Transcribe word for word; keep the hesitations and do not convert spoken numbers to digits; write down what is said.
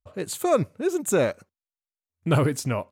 It's fun, isn't it? No, it's not.